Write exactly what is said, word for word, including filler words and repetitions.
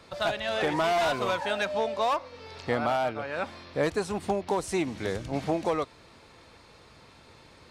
Nos ha venido de visita su versión de Funko. Qué malo. Este es un Funko simple, un Funko lo